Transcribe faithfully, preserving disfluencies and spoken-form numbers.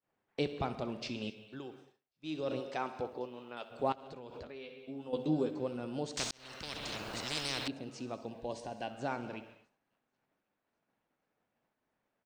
e pantaloncini blu. Vigor in campo con un quattro tre uno due con Mosca linea difensiva composta da Zandri,